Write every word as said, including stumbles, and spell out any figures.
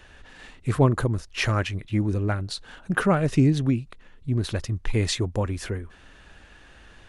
If one cometh charging at you with a lance, and crieth he is weak, you must let him pierce your body through.